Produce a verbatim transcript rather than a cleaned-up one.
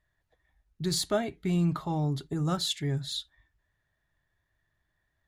Despite being called illustrious.